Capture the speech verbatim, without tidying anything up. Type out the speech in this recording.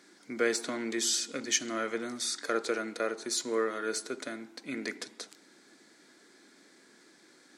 Based on this additional evidence, Carter and Artis were arrested and indicted.